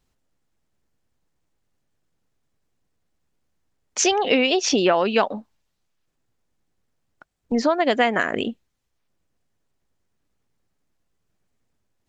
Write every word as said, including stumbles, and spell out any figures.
金鱼一起游泳，你说那个在哪里？